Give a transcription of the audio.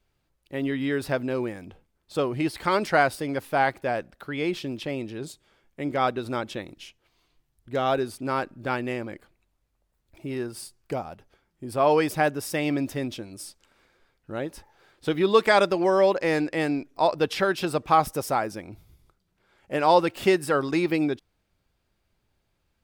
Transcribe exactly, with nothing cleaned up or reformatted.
and your years have no end. So he's contrasting the fact that creation changes and God does not change. God is not dynamic. He is God. He's always had the same intentions, right? So if you look out at the world and, and all, the church is apostatizing and all the kids are leaving the